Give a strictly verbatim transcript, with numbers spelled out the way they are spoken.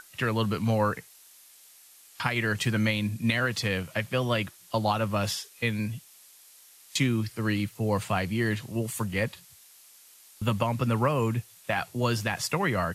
a little bit more tighter to the main narrative, I feel like a lot of us in two, three, four, five years will forget the bump in the road that was that story arc.